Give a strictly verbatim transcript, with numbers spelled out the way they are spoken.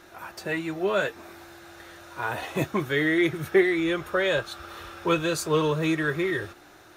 I tell you what, I am very, very impressed with this little heater here.